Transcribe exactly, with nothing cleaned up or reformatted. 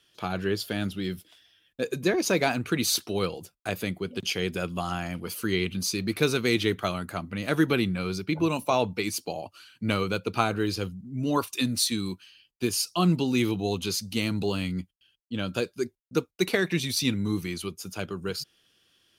Padres fans, we've, dare I say, gotten pretty spoiled, I think, with the trade deadline, with free agency, because of A J Preller and company. Everybody knows it. People who don't follow baseball know that the Padres have morphed into this unbelievable, just gambling, you know, the, the, the, the characters you see in movies with the type of risk